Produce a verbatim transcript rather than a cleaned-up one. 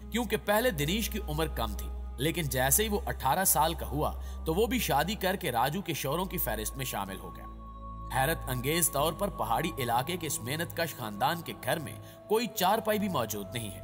क्योंकि पहले दिनेश की उम्र कम थी, लेकिन जैसे ही वो अठारह साल का हुआ तो वो भी शादी करके राजू के शौहरों की फहरिस्त में शामिल हो गया। हैरत अंगेज तौर पर पहाड़ी इलाके के इस मेहनतकश खानदान के घर में कोई चारपाई भी मौजूद नहीं है।